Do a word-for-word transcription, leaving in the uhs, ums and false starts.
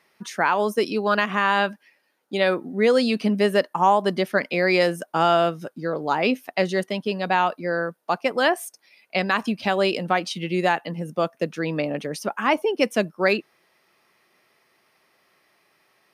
travels that you want to have. You know, really you can visit all the different areas of your life as you're thinking about your bucket list. And Matthew Kelly invites you to do that in his book, The Dream Manager. So I think it's a great